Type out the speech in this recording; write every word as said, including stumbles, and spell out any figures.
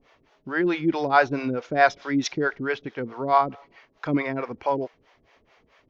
really utilizing the fast freeze characteristic of the rod coming out of the puddle.